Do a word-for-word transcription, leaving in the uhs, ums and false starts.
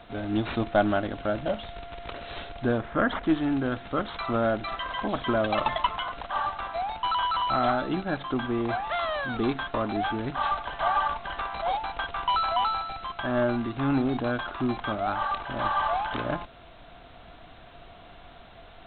the new Super Mario Brothers. The first is in the first world, fourth level. Uh, you have to be big for this glitch, and you need a Koopa. Yes, yes.